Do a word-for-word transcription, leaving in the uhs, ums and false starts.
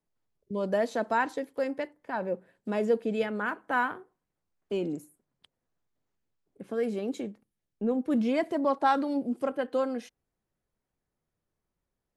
Modéstia à parte, ficou impecável. Mas eu queria matar eles. Eu falei, gente, não podia ter botado um, um protetor no chão.